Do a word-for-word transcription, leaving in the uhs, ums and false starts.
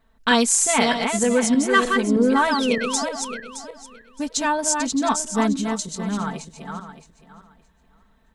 I said there was nothing like it, which Alice did not venture to deny.